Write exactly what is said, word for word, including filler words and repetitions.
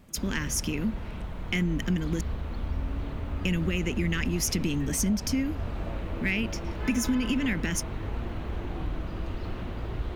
will ask you, and I'm going to listen in a way that you're not used to being listened to, right? Because when even our best